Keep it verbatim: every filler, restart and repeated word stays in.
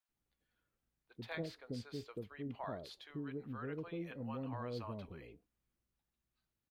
The text consists of three parts, two written vertically and one horizontally.